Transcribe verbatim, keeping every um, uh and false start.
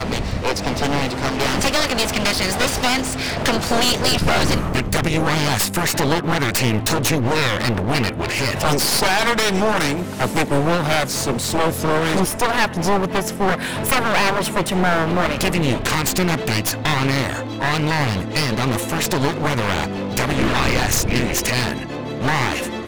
Okay, it's continuing to come down. Take a look at these conditions. This fence completely frozen. The W I S First Alert Weather Team told you where and when it would hit. On Saturday morning, I think we will have some slow flurries. We still have to deal with this for several hours for tomorrow morning. Giving you constant updates on air, online, and on the First Alert Weather app. W I S News ten. Live.